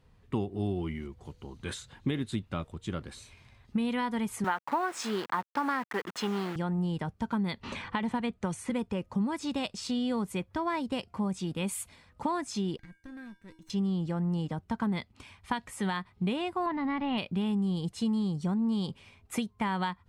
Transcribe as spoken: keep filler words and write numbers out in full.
ということです。メールツイッターこちらです。メールアドレスはコージーアットマーク いちにーよんにードットコム、 アルファベットすべて小文字で シーオーゼットワイ でコージーです。コージーアットマーク いちにーよんにードットコム、 ファックスは ゼロごーななゼロ ゼロにーいちにーよんにー、ツイッターは